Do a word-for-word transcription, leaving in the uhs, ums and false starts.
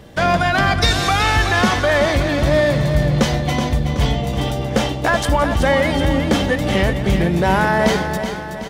That's one thing that can't be denied.